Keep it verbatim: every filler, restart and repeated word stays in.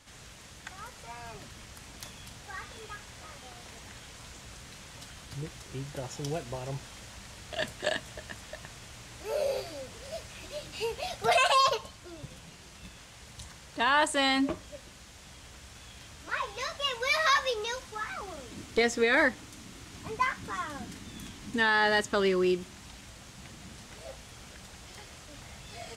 He Dawson wet bottom. Dawson. Mike, look at we're having new flowers. Yes, we are. And that flower. Nah, that's probably a weed.